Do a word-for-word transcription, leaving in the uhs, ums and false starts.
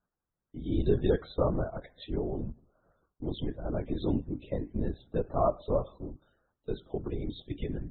Jede wirksame Aktion muss mit einer gesunden Kenntnis der Tatsachen des Problems beginnen.